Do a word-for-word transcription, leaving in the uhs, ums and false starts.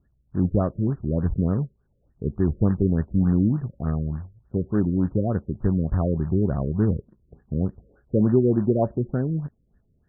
reach out to us, let us know. If there's something that you need, um, feel free to reach out. If it's in my power to do it, I will do it. All right. So I'm going to get ready to get off this thing.